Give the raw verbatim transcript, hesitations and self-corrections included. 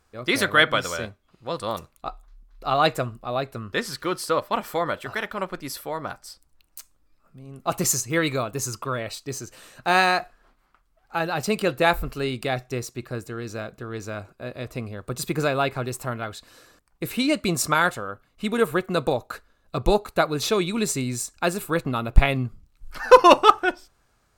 Okay, These are great, by the see. way. Well done. I, I like them. I like them. This is good stuff. What a format. You're great at coming up with these formats. I mean, oh, this is, here you go. This is great. This is, uh, and I think you'll definitely get this because there is a, there is a, a, a thing here, but just because I like how this turned out. If he had been smarter, he would have written a book, a book that will show Ulysses as if written on a pen.